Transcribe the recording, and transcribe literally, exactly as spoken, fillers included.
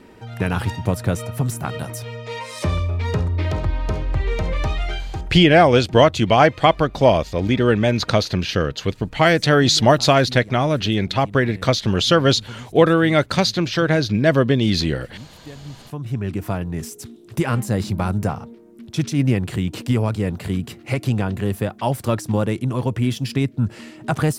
der Nachrichtenpodcast vom Standard. P and L is brought to you by Proper Cloth, a leader in men's custom shirts. With proprietary smart size technology and top-rated customer service, ordering a custom shirt has never been easier. Der nicht vom Himmel gefallen ist. Die Anzeichen waren da. Tschetschenienkrieg, Georgienkrieg, Hackingangriffe, Auftragsmorde in europäischen Städten, Erpressung